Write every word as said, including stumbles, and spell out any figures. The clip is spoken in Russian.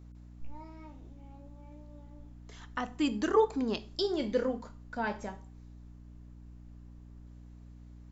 А ты друг мне и не друг, Катя.